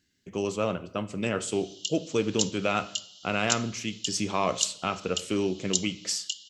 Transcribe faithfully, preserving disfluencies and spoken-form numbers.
goal as well, and it was done from there. So hopefully we don't do that. And I am intrigued to see Hearts after a full kind of week's